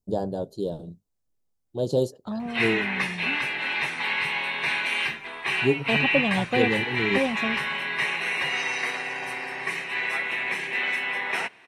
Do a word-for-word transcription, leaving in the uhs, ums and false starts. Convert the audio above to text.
ยานดาวเทียมไม่ใช่สอ๋อถานียุคโอ้นั้นถ้าเป็นอย่างนั้ดาวนก็ยังเทียมยังไม่มีก็ยังใช้